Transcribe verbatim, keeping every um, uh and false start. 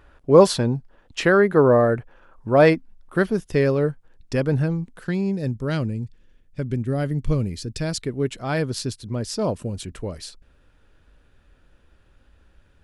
Wilson, Cherry Garrard, Wright, Griffith Taylor, Debenham, Crean, and Browning have been driving ponies, a task at which I have assisted myself once or twice.